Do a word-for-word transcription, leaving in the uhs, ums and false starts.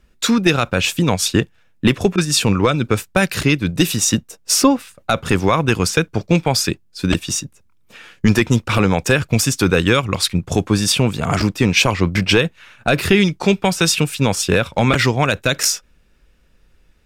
tout dérapage financier, les propositions de loi ne peuvent pas créer de déficit, sauf à prévoir des recettes pour compenser ce déficit. Une technique parlementaire consiste d'ailleurs, lorsqu'une proposition vient ajouter une charge au budget, à créer une compensation financière en majorant la taxe